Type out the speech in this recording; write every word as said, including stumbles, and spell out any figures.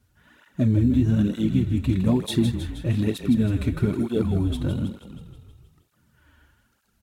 at myndighederne ikke vil give lov til, at lastbilerne kan køre ud af hovedstaden.